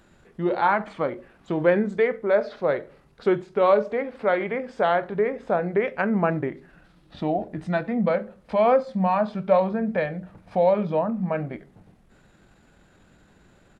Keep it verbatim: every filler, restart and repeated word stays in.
You add five. So Wednesday plus five. So it's Thursday, Friday, Saturday, Sunday and Monday. So it's nothing but first March two thousand ten falls on Monday.